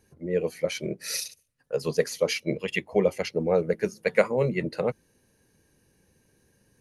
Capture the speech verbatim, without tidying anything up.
mehrere Flaschen, also sechs Flaschen, richtige Colaflaschen normal wegge weggehauen jeden Tag.